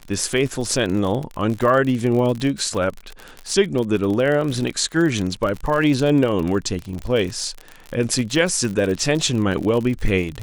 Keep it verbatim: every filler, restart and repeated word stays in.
This faithful sentinel, on guard even while Duke slept, signaled that alarums and excursions by parties unknown were taking place, and suggested that attention might well be paid.